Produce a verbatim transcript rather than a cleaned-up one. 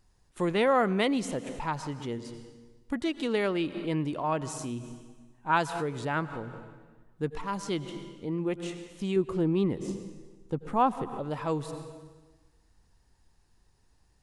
For there are many such passages, particularly in the Odyssey, as for example, the passage in which Theoclymenus, the prophet of the house